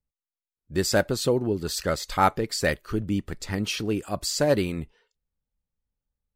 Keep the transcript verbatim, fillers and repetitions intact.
This episode will discuss topics that could be potentially upsetting